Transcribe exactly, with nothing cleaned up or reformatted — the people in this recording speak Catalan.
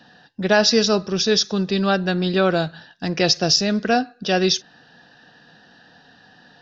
Gràcies al procés continuat de millora en què està sempre, ja disposem